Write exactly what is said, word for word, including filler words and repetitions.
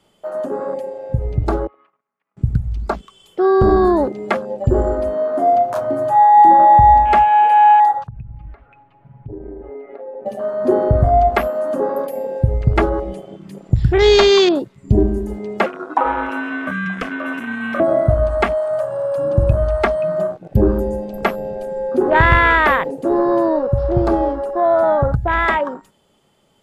Tuh. Free. One, two, three, four, five.